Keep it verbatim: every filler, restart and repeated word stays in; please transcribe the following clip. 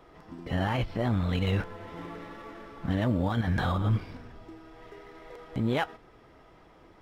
'Cause I certainly do. I don't want to know them. And yep,